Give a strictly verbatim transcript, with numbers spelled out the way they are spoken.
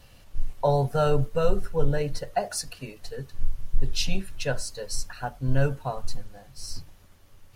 Although both were later executed, the Chief Justice had no part in this.